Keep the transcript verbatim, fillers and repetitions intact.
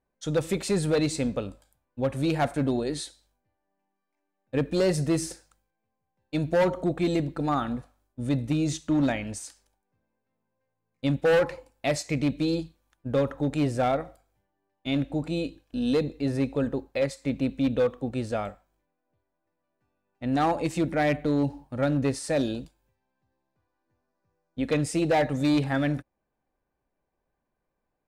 So the fix is very simple. What we have to do is replace this import cookie lib command with these two lines. Import http.cookiesjar and cookie lib is equal to http.cookiesjar. And now if you try to run this cell, you can see that we haven't